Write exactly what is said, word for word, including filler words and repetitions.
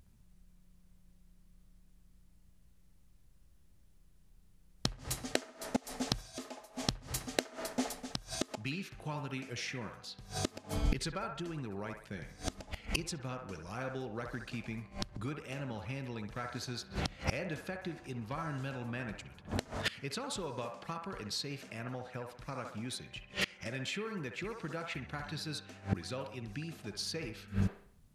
Beef Quality Assurance. It's about doing the right thing. It's about reliable record keeping, good animal handling practices, and effective environmental management. It's also about proper and safe animal health product usage and ensuring that your production practices result in beef that's safe